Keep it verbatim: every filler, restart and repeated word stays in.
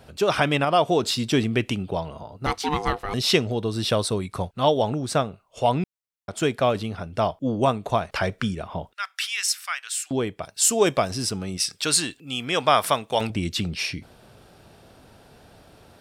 就还没拿到货期就已经被订光了哦。那基本上现货都是销售一空，然后网络上黄最高已经喊到五万块台币了齁。那 P S 五 的数位版，数位版是什么意思？就是你没有办法放光碟进去。